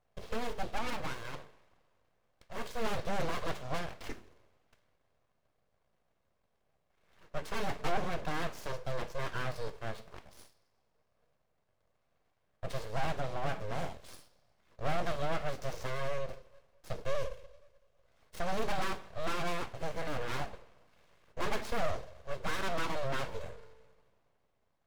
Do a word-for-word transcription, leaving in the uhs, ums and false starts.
If you've been gone a while, what's the idea of not much work? We're trying to overguard something that's not ours in the first place, which is where the Lord lives, where the Lord was designed to be. So we need to let, let out thinking, all right? Number two, we've got to let him love you.